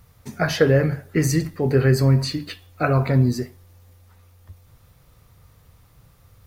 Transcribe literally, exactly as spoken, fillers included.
H L M hésite pour des raisons éthiques à l'organiser.